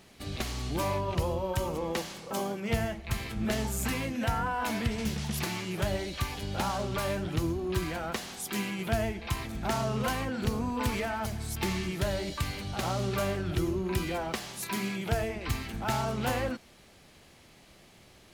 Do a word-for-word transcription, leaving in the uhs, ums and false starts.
Wow, on je mezi námi, zpívej, aleluja, zpívej, aleluja, zpívej, aleluja, zpívej, aleluja.